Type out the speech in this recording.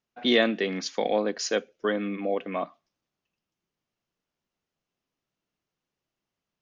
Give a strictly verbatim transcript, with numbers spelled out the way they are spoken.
Happy endings for all except Bream Mortimer.